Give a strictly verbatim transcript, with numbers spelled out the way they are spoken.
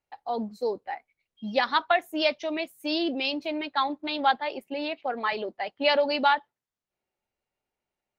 Oxo होता है। यहाँ पर सी एच ओ में सी मेन चेन में काउंट नहीं हुआ था, इसलिए ये फॉर्माइल होता है। क्लियर हो गई बात?